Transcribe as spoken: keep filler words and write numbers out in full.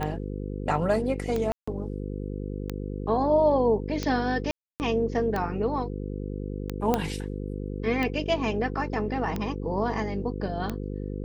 động lớn nhất thế giới luôn á. Ồ, cái sơ cái hang Sơn Đoòng đúng không? Đúng rồi. À, cái cái hang đó có trong cái bài hát của Alan Walker.